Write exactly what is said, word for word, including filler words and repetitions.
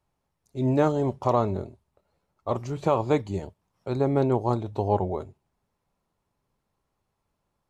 Inna i Meqqranen: Rǧut-aɣ dagi alamma nuɣal-d ɣur-wen.